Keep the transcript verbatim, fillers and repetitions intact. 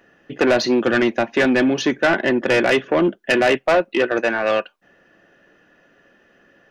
Permite la sincronización de música entre el iPhone, el iPad y el ordenador.